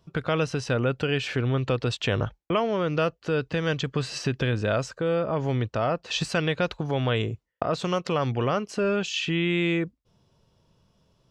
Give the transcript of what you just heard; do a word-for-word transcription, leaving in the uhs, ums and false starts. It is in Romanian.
pe cale să se alăture și filmând toată scena. La un moment dat, Tammy a început să se trezească, a vomitat și s-a necat cu voma ei. A sunat la ambulanță și